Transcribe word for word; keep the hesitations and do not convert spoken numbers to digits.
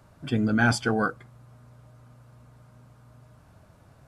The masterwork